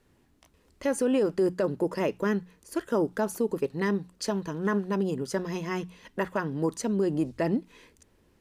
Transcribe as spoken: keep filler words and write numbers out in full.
Theo số liệu từ Tổng cục Hải quan, xuất khẩu cao su của Việt Nam trong tháng năm năm hai nghìn không trăm hai mươi hai đạt khoảng một trăm mười nghìn tấn,